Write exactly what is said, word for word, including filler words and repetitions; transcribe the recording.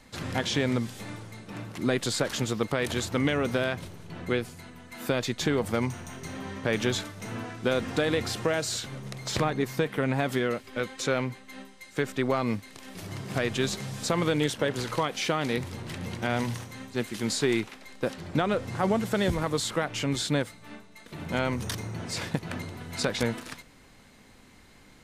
Actually, in the later sections of the pages, the Mirror there with thirty-two of them pages. The Daily Express, slightly thicker and heavier at um, fifty-one pages. Some of the newspapers are quite shiny, um, if you can see. That none of, I wonder if any of them have a scratch and sniff um, section.